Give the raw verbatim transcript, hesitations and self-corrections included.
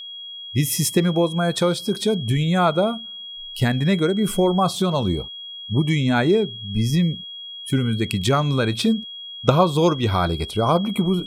Biz sistemi bozmaya çalıştıkça dünya da kendine göre bir formasyon alıyor. Bu dünyayı bizim türümüzdeki canlılar için daha zor bir hale getiriyor. Halbuki bu